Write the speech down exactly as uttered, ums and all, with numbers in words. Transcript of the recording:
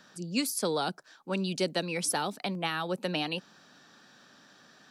used to look when you did them yourself and now with the mani?